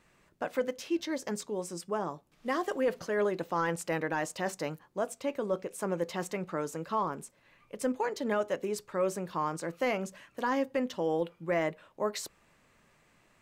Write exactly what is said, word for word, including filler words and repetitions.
but for the teachers and schools as well. Now that we have clearly defined standardized testing, let's take a look at some of the testing pros and cons. It's important to note that these pros and cons are things that I have been told, read, or experienced